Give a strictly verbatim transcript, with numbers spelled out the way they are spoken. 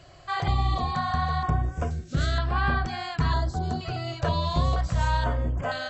Mahadeva Shiva Shankara